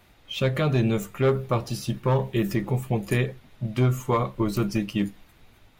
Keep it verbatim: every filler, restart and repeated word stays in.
Chacun des neuf clubs participants était confronté deux fois aux autres équipes.